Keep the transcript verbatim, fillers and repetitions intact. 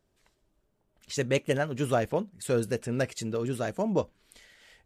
İşte beklenen ucuz iPhone, sözde tırnak içinde ucuz iPhone bu.